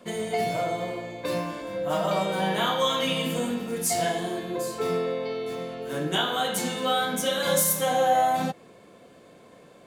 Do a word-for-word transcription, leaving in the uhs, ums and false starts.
Oh, and I won't even pretend, and now I do understand.